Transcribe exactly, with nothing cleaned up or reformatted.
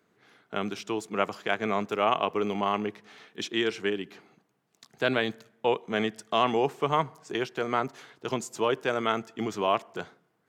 Ähm, da stößt man einfach gegeneinander an, aber eine Umarmung ist eher schwierig. Dann, wenn ich, wenn ich die Arme offen habe, das erste Element, dann kommt das zweite Element, ich muss warten.